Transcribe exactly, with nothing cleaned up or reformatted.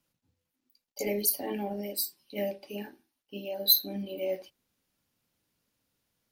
Telebistaren ordez iratia gehiago zuen nire atiatik.